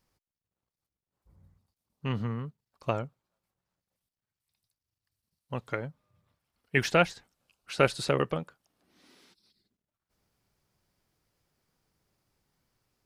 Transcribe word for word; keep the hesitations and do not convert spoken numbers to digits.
Uhum, claro. Ok. E gostaste? Gostaste do Cyberpunk?